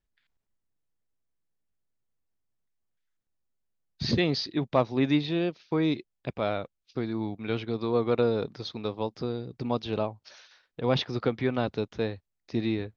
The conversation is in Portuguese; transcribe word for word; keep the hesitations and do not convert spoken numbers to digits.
Sim, sim, o Pavlidis eh, foi, epá, foi o melhor jogador agora da segunda volta, de modo geral. Eu acho que do campeonato até, diria.